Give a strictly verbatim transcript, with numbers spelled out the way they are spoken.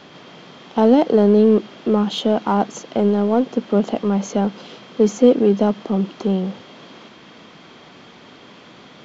I like learning martial arts and I want to protect myself, he said without prompting.